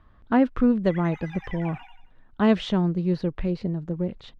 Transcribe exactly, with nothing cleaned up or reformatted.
I have proved the right of the poor. I have shown the usurpation of the rich.